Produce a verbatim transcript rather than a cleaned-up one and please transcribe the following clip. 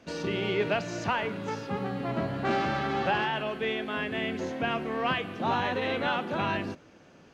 See the sights. That'll be my name spelled right, lighting up time.